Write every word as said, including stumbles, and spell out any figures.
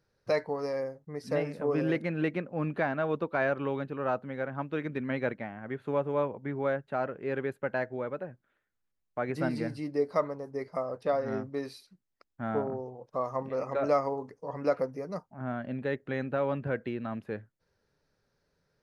Attack हो रहे हैं, नहीं मिसाइल्स हो अभी, रहे हैं। लेकिन लेकिन उनका है ना, वो तो कायर लोग हैं, चलो रात में करें, हम तो लेकिन दिन में ही करके आए हैं। अभी सुबह सुबह अभी हुआ है, चार एयरबेस पर अटैक हुआ है, पता है, जी पाकिस्तान के। जी जी, देखा मैंने, देखा चार हाँ एयरबेस को। हाँ। हाँ, हम इनका, हमला हो हमला कर दिया ना। हाँ इनका एक प्लेन था वन थर्टी नाम से,